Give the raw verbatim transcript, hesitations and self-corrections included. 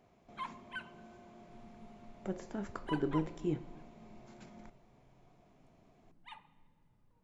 подставка под ободки